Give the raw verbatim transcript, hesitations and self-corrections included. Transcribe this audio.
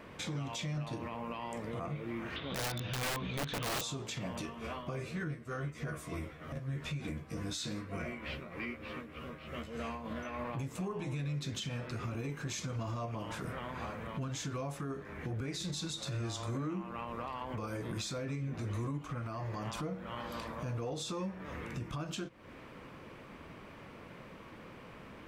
actually chant it. Uh, and how you can also chant it by hearing very carefully and repeating in the same way. Before beginning to chant the Hare Krishna Maha Mantra, one should offer obeisances to his Guru by reciting the Guru Pranam Mantra and also the Pancha